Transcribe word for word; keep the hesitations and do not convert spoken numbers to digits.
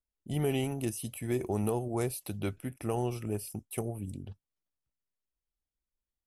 Himmeling est située au nord-ouest de Puttlange-lès-Thionville.